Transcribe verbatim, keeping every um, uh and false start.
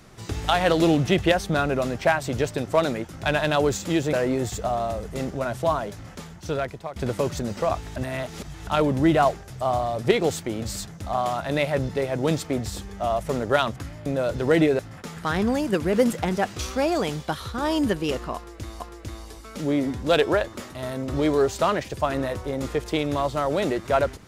I had a little G P S mounted on the chassis just in front of me, and, and I was using I use uh, in, when I fly, so that I could talk to the folks in the truck. And I, I would read out uh, vehicle speeds, uh, and they had they had wind speeds uh, from the ground. And the, the radio. That Finally, the ribbons end up trailing behind the vehicle. We let it rip, and we were astonished to find that in fifteen miles an hour wind, it got up